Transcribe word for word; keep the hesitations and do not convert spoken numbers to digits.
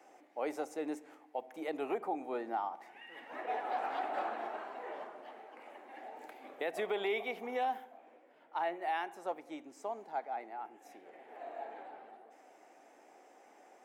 Äußerst selten ist, ob die Entrückung wohl naht. Jetzt überlege ich mir allen Ernstes, ob ich jeden Sonntag eine anziehe.